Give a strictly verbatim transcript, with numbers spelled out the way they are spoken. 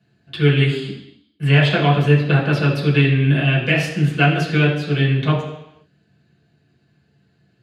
natürlich sehr stark auch das Selbstbild hat, dass er zu den äh, Besten des Landes gehört, zu den Top